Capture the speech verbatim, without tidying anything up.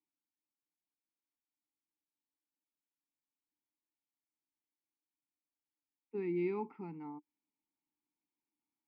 对，也有可能。